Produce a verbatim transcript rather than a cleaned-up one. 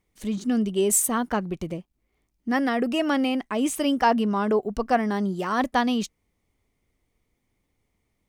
ಫ್ರಿಜ್‌ನೊಂದಿಗೆ ಸಾಕಾಗ್ಬಿಟ್ಟಿದೆ. ನನ್ ಅಡುಗೆಮನೆನ್ ice rink ಆಗಿ ಮಾಡೋ ಉಪಕರಣನ್ ಯಾರ್ ತಾನೇ ಇಷ್ಟ